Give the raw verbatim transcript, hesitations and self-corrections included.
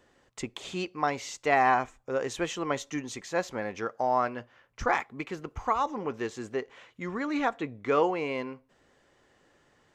to keep my staff, especially my student success manager, on track. Because the problem with this is that you really have to go in